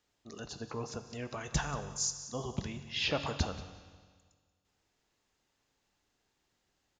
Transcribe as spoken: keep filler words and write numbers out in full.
and led to the growth of nearby towns, notably Shepparton.